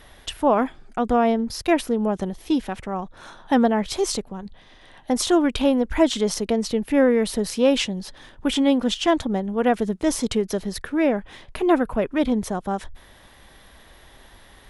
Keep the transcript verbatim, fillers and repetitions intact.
For, although I am scarcely more than a thief after all, I am an artistic one, and still retain the prejudice against inferior associations, which an English gentleman, whatever the vicissitudes of his career, can never quite rid himself of.